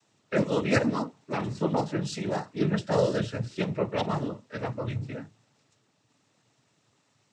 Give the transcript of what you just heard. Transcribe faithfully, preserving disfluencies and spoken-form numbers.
Recurriendo la zona ofensiva y el estado de excepción proclamado de la policía.